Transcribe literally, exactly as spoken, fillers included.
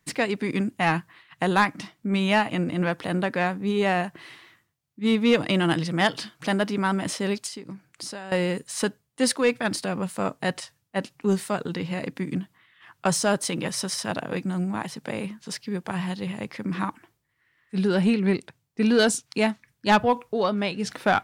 mennesker i byen er, er langt mere, end, end hvad planter gør. Vi er, vi, vi er ind under ligesom alt. Planter, de er meget mere selektive. Så, øh, så det skulle ikke være en stopper for at, at udfolde det her i byen. Og så tænker jeg, så, så er der jo ikke nogen vej tilbage. Så skal vi jo bare have det her i København. Det lyder helt vildt. Det lyder, ja, jeg har brugt ordet magisk før,